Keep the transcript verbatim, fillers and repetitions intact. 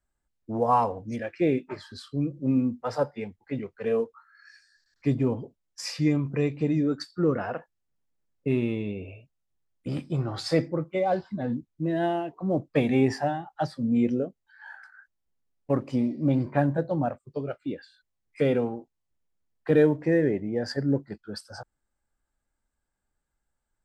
Wow, mira que eso es un, un pasatiempo que yo creo que yo siempre he querido explorar, eh, y, y no sé por qué al final me da como pereza asumirlo, porque me encanta tomar fotografías, pero creo que debería ser lo que tú estás